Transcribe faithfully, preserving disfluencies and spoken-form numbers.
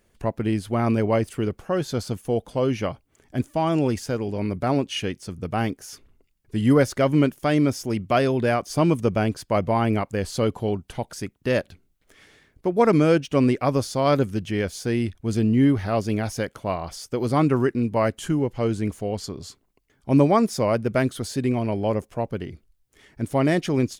Properties wound their way through the process of foreclosure and finally settled on the balance sheets of the banks. The U S government famously bailed out some of the banks by buying up their so-called toxic debt. But what emerged on the other side of the G F C was a new housing asset class that was underwritten by two opposing forces. On the one side, the banks were sitting on a lot of property, and financial institutions